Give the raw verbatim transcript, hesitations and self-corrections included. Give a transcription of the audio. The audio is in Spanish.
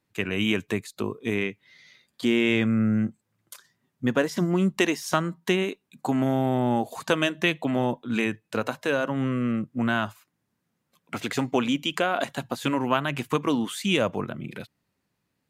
que leí el texto, eh, que mm, me parece muy interesante como justamente como le trataste de dar un, una reflexión política a esta expansión urbana que fue producida por la migración.